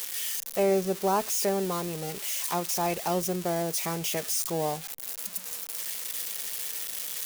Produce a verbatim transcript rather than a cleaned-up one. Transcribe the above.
There is a black stone monument outside Elsinboro Township School.